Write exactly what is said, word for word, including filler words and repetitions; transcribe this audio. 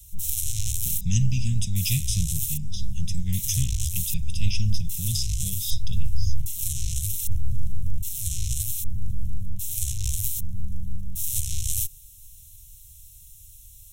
But men began to reject several things and to write tracts, interpretations and philosophical studies.